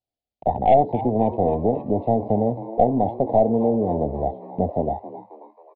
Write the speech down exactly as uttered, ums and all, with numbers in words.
Yani on sekiz maç oynadı. Geçen sene on maçta Carmelo'yu yolladılar mesela.